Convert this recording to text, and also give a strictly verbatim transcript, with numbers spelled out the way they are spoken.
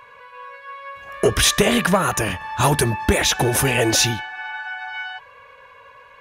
Op sterk water houdt een persconferentie.